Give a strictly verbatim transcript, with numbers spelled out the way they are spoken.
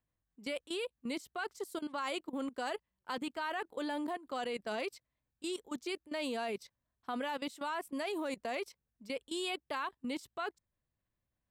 जे ई निष्पक्ष सुनवाइक हुनकर अधिकारक उल्लङ्घन करैत अछि, ई उचित नहि अछि। हमरा विश्वास नहि होइत अछि जे ई एकटा निष्पक्ष